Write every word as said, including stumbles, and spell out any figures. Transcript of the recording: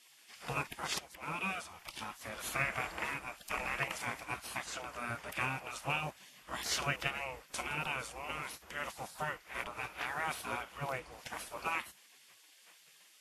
Blood pressure murders, I can't see the favourite here, that the lettings into that section of the, the garden as well. We're actually getting tomatoes, nice, beautiful fruit out of that area, so really impressed with that.